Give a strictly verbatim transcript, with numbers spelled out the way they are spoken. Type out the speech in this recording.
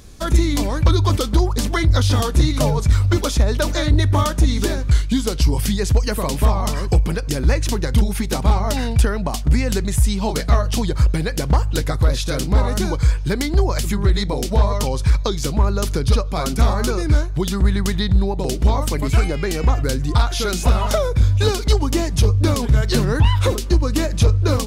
All you got to do is bring a shorty, cause we will shell down any party. Yeah. Use a trophy, yes, but you're from far. Open up your legs, put your two feet apart. Turn back, real, let me see how it hurt. Show you bend at the back like a question mark. You, let me know if you really about war, cause eyes of my love to jump and turn. What you really, really know about war? When you swing your bang back, well, the action start. Look, you will get jumped down. You heard? You will get jumped down.